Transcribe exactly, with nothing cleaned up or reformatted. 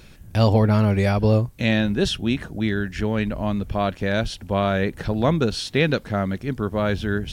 El Jordano Diablo. And this week we are joined on the podcast by Columbus stand-up comic improviser